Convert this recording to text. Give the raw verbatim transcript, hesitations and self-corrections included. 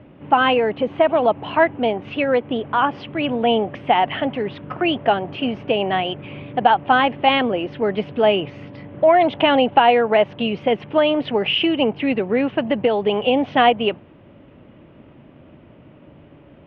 Fire to several apartments here at the Osprey Links at Hunters Creek on Tuesday night. About five families were displaced. Orange County Fire Rescue says flames were shooting through the roof of the building inside the apartment.